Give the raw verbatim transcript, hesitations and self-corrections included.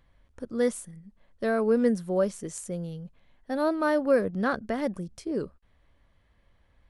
But listen, there are women's voices singing, and on my word, not badly too.